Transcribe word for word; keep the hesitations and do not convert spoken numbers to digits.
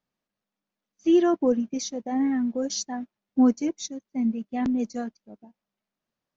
زیرا بریده شدن انگشتم موجب شد زندگیام نجات یابد.